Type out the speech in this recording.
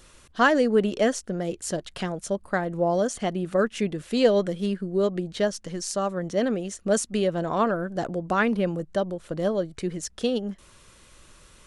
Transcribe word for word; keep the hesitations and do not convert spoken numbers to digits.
"Highly would he estimate such counsel," cried Wallace, "had he virtue to feel that he who will be just to his sovereign's enemies must be of an honour that will bind him with double fidelity to his king."